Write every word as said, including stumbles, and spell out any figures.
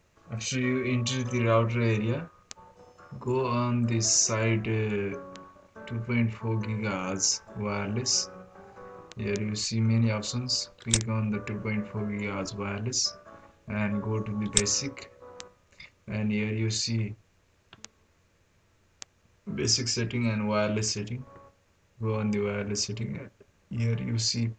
After you enter the router area, go on this side uh, two point four gigahertz wireless. Here you see many options. Click on the two point four gigahertz wireless and go to the basic, and here you see basic setting and wireless setting. Go on the wireless setting. Here you see